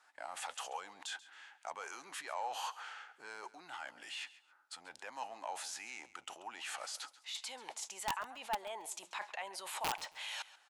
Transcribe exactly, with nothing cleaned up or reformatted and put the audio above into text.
ja, verträumt, aber irgendwie auch äh, unheimlich. So eine Dämmerung auf See, bedrohlich fast. Stimmt, diese Ambivalenz, die packt einen sofort.